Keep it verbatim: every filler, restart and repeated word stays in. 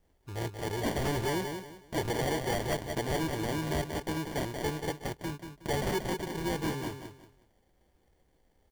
बहुत परेशान हैं कि हमारे ग्राहक हमारी ऑनलाइन मार्केटिंग कैंपेन के प्रति कैसे प्रतिक्रिया देंगे।